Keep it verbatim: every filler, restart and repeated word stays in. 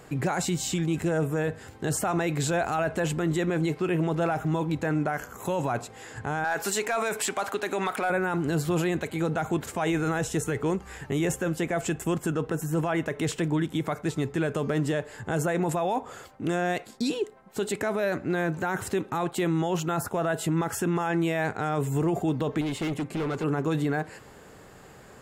gasić silnik w samej grze, ale też będziemy w niektórych modelach mogli ten dach chować. Co ciekawe, w przypadku tego McLarena złożenie takiego dachu trwa jedenaście sekund. Jestem ciekaw, czy twórcy doprecyzowali takie szczególiki i faktycznie tyle to będzie zajmowało. I co ciekawe, dach w tym aucie można składać maksymalnie w ruchu do pięćdziesięciu kilometrów na godzinę.